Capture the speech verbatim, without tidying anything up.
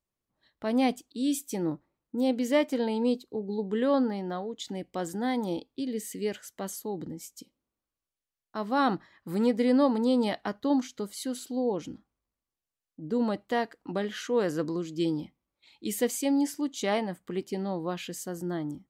Понять истину не обязательно иметь углубленные научные познания или сверхспособности. А вам внедрено мнение о том, что все сложно. Думать так – большое заблуждение, и совсем не случайно вплетено в ваше сознание.